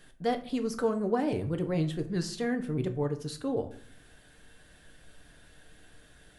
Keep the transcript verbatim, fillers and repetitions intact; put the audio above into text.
that he was going away and would arrange with Miss Stern for me to board at the school.